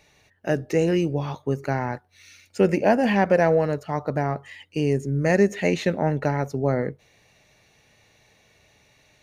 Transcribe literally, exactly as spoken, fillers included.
a daily walk with God. So the other habit I want to talk about is meditation on God's word.